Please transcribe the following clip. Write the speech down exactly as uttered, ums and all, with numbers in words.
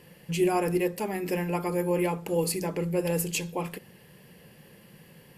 girare direttamente nella categoria apposita per vedere se c'è qualche